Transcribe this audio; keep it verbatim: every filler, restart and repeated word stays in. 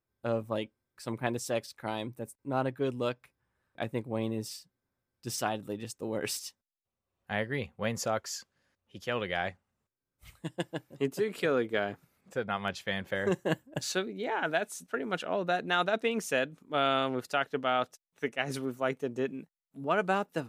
of like some kind of sex crime. That's not a good look. I think Wayne is decidedly just the worst. I agree. Wayne sucks. He killed a guy. He did kill a guy. To not much fanfare. So yeah, that's pretty much all of that. Now, that being said, uh, we've talked about the guys we've liked and didn't. What about the